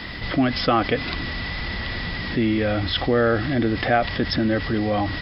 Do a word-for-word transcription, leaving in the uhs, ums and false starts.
point socket. The uh, square end of the tap fits in there pretty well.